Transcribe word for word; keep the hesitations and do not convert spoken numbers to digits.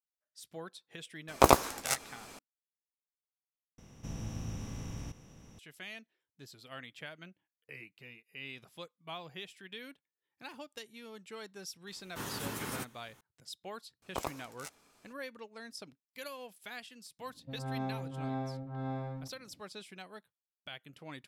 sports history network dot com. Mister Fan, this is Arnie Chapman, aka the Football History Dude, and I hope that you enjoyed this recent episode presented by the Sports History Network and were able to learn some good old-fashioned sports history knowledge nuggets. I started the Sports History Network back in twenty